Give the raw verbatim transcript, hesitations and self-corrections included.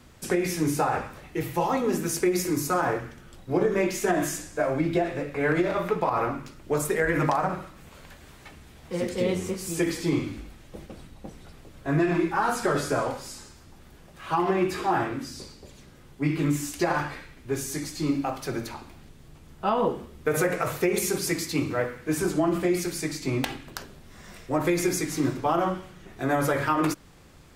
Space inside. If volume is the space inside, would it make sense that we get the area of the bottom? What's the area of the bottom? It is sixteen. sixteen. And then we ask ourselves how many times we can stack this sixteen up to the top. Oh. That's like a face of sixteen, right? This is one face of sixteen. One face of sixteen at the bottom. And then I was like, how many